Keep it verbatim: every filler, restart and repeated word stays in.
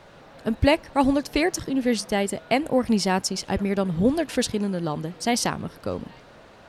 Een plek waar honderdveertig universiteiten en organisaties uit meer dan honderd verschillende landen zijn samengekomen.